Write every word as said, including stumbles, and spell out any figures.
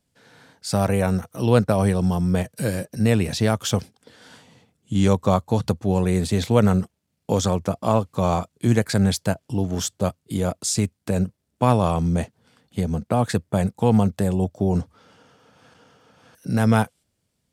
sarjan luentaohjelmamme neljäs jakso, joka kohtapuoliin siis luennan osalta alkaa yhdeksännestä luvusta ja sitten palaamme hieman taaksepäin kolmanteen lukuun. Nämä